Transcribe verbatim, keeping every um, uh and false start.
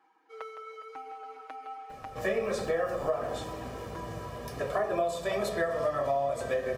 Famous barefoot runners. The, probably the most famous barefoot runner of all is a baby